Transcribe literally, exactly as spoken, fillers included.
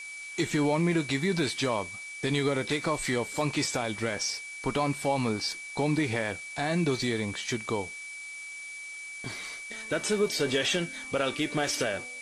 If you want me to give you this job, then you gotta take off your funky style dress, put on formals, comb the hair, and those earrings should go. That's a good suggestion, but I'll keep my style.